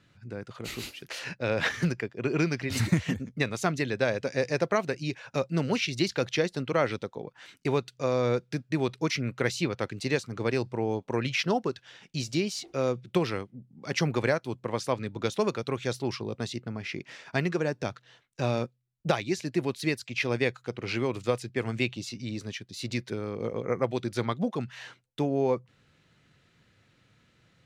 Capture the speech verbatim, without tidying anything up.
Да, это хорошо звучит. Э, ну, как ры- рынок религии. Не, на самом деле, да, это, э, это правда. И, э, ну, мощи здесь как часть антуража такого. И вот э, ты, ты вот очень красиво, так интересно говорил про, про личный опыт. И здесь э, тоже, о чем говорят вот православные богословы, которых я слушал относительно мощей. Они говорят так. Э, Да, если ты вот светский человек, который живет в двадцать первом веке и, значит, сидит, э, работает за макбуком, то